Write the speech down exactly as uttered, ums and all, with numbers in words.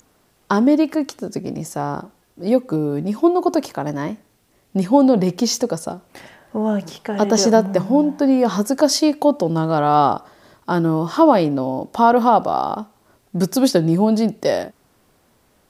アメリカ来た時にさ、よく日本のこと聞かれない？日本の歴史とかさ。うわ、聞かれる。私だって本当に恥ずかしいことながら、あのハワイのパールハーバーぶっ潰した日本人って